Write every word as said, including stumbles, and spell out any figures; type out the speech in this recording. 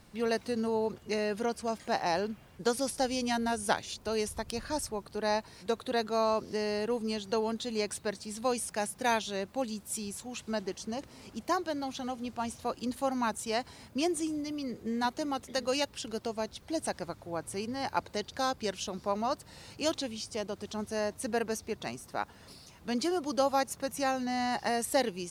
biuletynu wrocław kropka pe el do zostawienia na zaś. To jest takie hasło, które, do którego również dołączyli eksperci z wojska, straży, policji, służb medycznych i tam będą, szanowni państwo, informacje między innymi na temat tego, jak przygotować plecak ewakuacyjny, apteczka, pierwszą pomoc i oczywiście dotyczące cyberbezpieczeństwa. Będziemy budować specjalny serwis